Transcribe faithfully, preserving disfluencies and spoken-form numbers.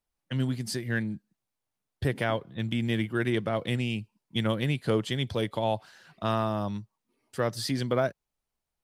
I mean, we can sit here and pick out and be nitty gritty about any, you know, any coach, any play call um, throughout the season. But I,